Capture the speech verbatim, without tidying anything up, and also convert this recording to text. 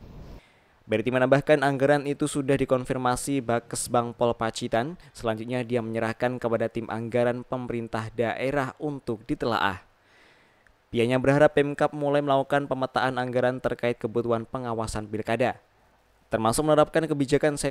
Berti menambahkan anggaran itu sudah dikonfirmasi Bakesbang Pol Pacitan. Selanjutnya dia menyerahkan kepada tim anggaran pemerintah daerah untuk ditelaah. Pihaknya berharap Pemkab mulai melakukan pemetaan anggaran terkait kebutuhan pengawasan pilkada, termasuk menerapkan kebijakan